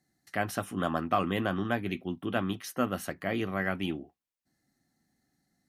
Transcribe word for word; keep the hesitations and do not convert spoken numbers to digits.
Descansa fonamentalment en una agricultura mixta de secà i regadiu.